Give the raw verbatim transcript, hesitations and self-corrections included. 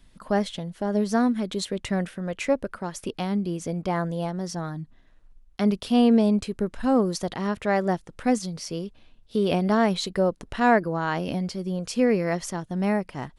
Question. Father Zam had just returned from a trip across the Andes and down the Amazon, and came in to propose that after I left the presidency, he and I should go up the Paraguay into the interior of South America.